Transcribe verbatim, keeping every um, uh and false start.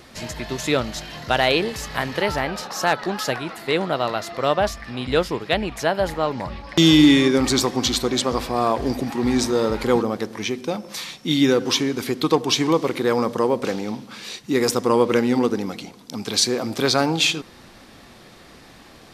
institucions. Per a ells, en tres anys s'ha aconseguit fer una de les proves millors organitzades del món. I doncs, des del consistori es va agafar un compromís de, de creure en aquest projecte i de, de fer tot el possible per crear una prova Premium. I aquesta prova Premium la tenim aquí, amb tres, amb tres anys.